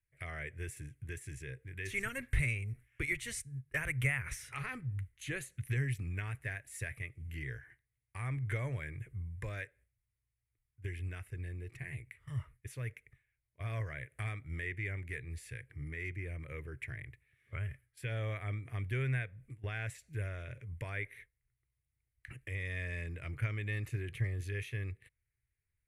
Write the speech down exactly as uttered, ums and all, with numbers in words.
all right, this is this is it. it is, so you're not in pain, but you're just out of gas. I'm just, there's not that second gear. I'm going, but there's nothing in the tank. Huh. It's like, all right, um, maybe I'm getting sick. Maybe I'm overtrained. Right. So I'm I'm doing that last uh, bike, and I'm coming into the transition.